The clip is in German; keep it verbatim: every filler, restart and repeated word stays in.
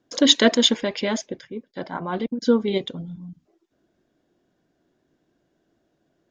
Der größte städtische Verkehrsbetrieb der damaligen Sowjetunion.